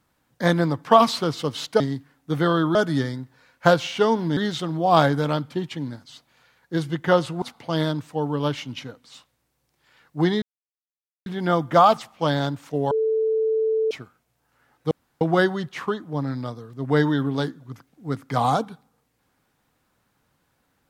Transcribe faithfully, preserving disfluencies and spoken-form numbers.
And in the process of study, the very readying has shown me the reason why that I'm teaching this is because what's planned for relationships. We need to know God's plan for the, the way we treat one another, the way we relate with, with God,